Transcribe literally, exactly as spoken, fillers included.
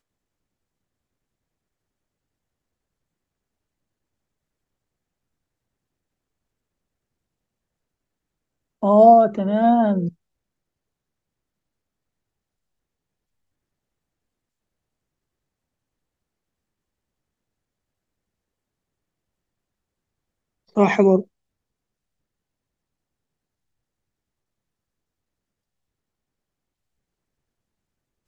اه تمام. صح برضه.